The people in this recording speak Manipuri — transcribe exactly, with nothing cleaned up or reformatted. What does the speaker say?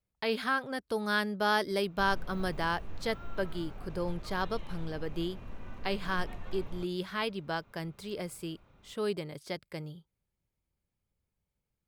ꯑꯩꯍꯥꯛꯅ ꯇꯣꯉꯥꯟꯕ ꯂꯩꯕꯥꯛ ꯑꯃꯗ ꯆꯠꯄꯒꯤ ꯈꯨꯗꯣꯡꯆꯥꯕ ꯐꯪꯂꯕꯗꯤ ꯑꯩꯍꯥꯛ ꯏꯠꯂꯤ ꯍꯥꯏꯔꯤꯕ ꯀꯟꯇ꯭ꯔꯤ ꯑꯁꯤ ꯁꯣꯏꯗꯅ ꯆꯠꯀꯅꯤ꯫